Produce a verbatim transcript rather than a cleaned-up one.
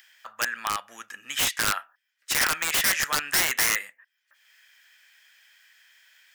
بل معبود نشته چې همیشه ژوندی دی.